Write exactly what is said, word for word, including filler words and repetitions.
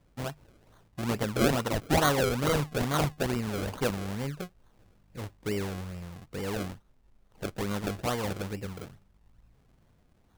y me compré una tractora de nuestro máster de innovación de momento, este, pero bueno, estoy pensando comprarme.